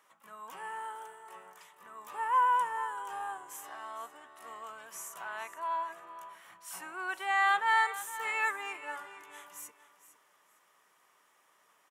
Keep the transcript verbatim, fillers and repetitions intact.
Noel, Noel, Salvador, Saigon, Sudan and Syria.